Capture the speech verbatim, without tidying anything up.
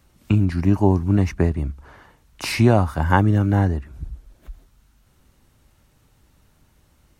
اینجوری قربونش بریم. چی آخه؟ همینم نداریم.